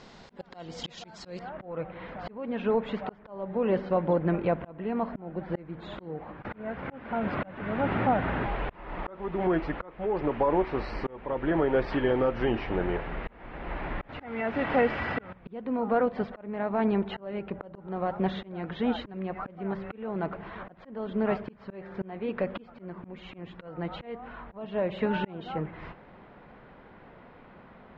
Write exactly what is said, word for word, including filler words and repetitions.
пытались решить свои споры. Сегодня же общество стало более свободным, и о проблемах могут заявить вслух. Как вы думаете, как можно бороться с проблемой насилия над женщинами? Я думаю, бороться с формированием в человеке подобного отношения к женщинам необходимо с пеленок. Отцы должны растить своих сыновей как истинных мужчин, что означает уважающих женщин.